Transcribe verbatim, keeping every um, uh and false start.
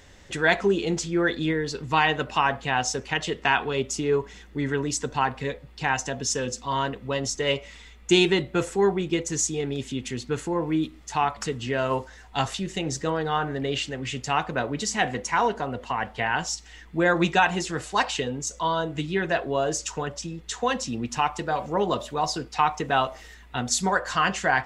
directly into your ears via the podcast. So catch it that way too. We release the podcast episodes on Wednesday. David, before we get to C M E futures, before we talk to Joe, a few things going on in the nation that we should talk about. We just had Vitalik on the podcast where we got his reflections on the year that was twenty twenty. We talked about rollups. We also talked about um, smart contract